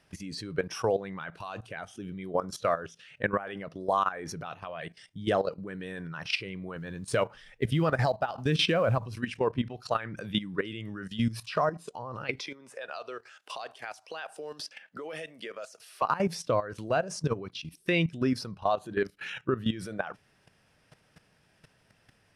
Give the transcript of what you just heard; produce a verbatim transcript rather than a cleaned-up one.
who have been trolling my podcast, leaving me one stars and writing up lies about how I yell at women and I shame women. And so if you want to help out this show and help us reach more people, climb the rating reviews charts on iTunes and other podcast platforms, go ahead and give us five stars. Let us know what you think. Leave some positive reviews in that